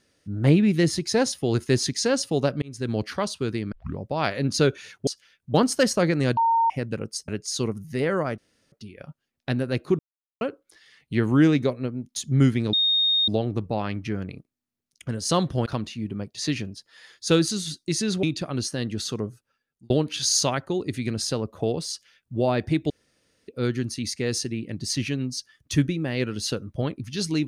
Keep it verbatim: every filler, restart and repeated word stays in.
maybe they're successful. If they're successful, that means they're more trustworthy and maybe I'll buy it. And so once they start getting the idea in their head that it's, that it's sort of their idea and that they couldn't do it, you've really gotten them moving along the buying journey. And at some point come to you to make decisions. So this is, this is what you need to understand your sort of launch cycle if you're going to sell a course, why people urgency, scarcity, and decisions to be made at a certain point. If you just leave